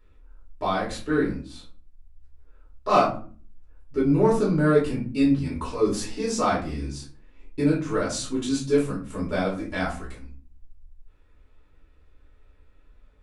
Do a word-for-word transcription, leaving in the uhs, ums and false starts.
by experience. But the North American Indian clothes his ideas in a dress which is different from that of the African.